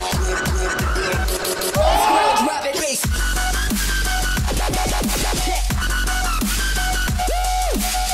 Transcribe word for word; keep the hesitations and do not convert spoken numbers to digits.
Drop it, bass.